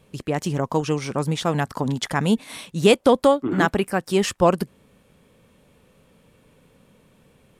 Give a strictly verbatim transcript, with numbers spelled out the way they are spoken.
tých piatich rokov, že už rozmýšľajú nad koníčkami. Je toto mm-hmm. napríklad tiež šport,